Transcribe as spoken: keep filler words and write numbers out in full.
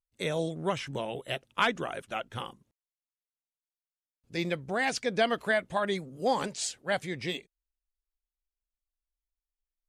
Al Rushmo at i drive dot com. The Nebraska Democrat Party wants refugees.